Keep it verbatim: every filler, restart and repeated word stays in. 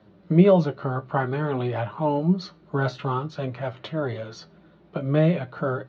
Meals occur primarily at homes, restaurants, and cafeterias, but may occur